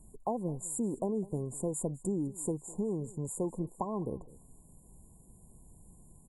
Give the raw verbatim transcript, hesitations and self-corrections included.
ever see anything so subdued, so changed, and so confounded.